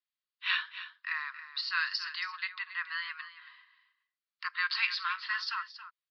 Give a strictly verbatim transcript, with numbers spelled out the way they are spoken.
Ja, øh, så, så det er jo lidt den der med, jamen, der bliver jo talt så meget fast om,